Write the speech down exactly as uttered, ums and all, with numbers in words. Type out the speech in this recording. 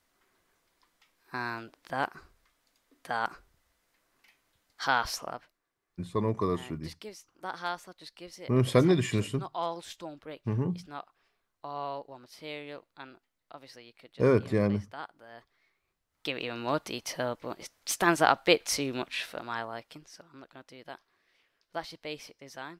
And that, that, half slab. İnsana o kadar söyleyeyim. Just gives, that half slab just gives it. Hı, sen ne düşünüyorsun? It's not all stone brick. Hı -hı. It's not all one material, and obviously you could just evet, yani. place that there, give it even more detail, but it stands out a bit too much for my liking, so I'm not going to do that. That's your basic design.